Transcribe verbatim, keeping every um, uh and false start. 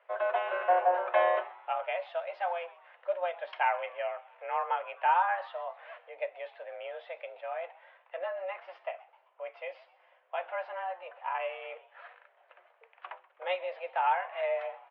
Okay, so it's a way, good way to start with your normal guitar, so you get used to the music, enjoy it. And then the next step, which is what personally I did. I made this guitar uh,